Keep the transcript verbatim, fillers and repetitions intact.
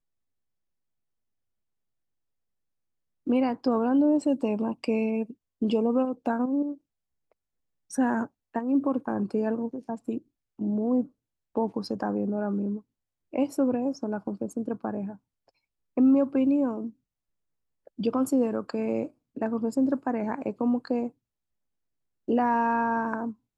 Mira, tú hablando de ese tema que yo lo veo tan, o sea, tan importante y algo que casi muy poco se está viendo ahora mismo. Es sobre eso, la confianza entre parejas. En mi opinión, yo considero que la confianza entre parejas es como que la